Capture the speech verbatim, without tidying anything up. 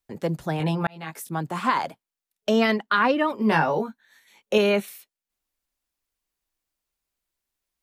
than planning my next month ahead. And I don't know if